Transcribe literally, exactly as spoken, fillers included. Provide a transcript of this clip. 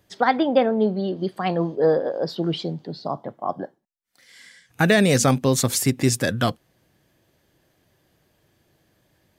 Flooding, then only we, we find a, a solution to solve the problem. Are there any examples of cities that adopt